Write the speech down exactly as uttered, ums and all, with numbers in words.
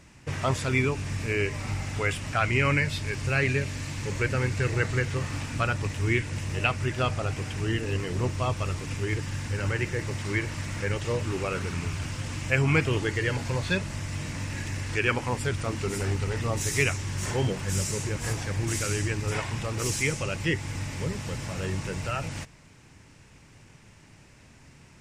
Han salido eh, pues camiones, eh, tráiler completamente repletos para construir en África, para construir en Europa, para construir en América y construir en otros lugares del mundo. Es un método que queríamos conocer, queríamos conocer tanto en el Ayuntamiento de Antequera como en la propia Agencia Pública de Vivienda de la Junta de Andalucía. ¿Para qué? Bueno, pues para intentar